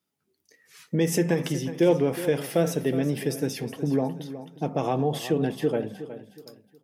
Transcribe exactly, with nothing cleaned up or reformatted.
Mais cet inquisiteur doit faire face à des manifestations troublantes, apparemment surnaturelles.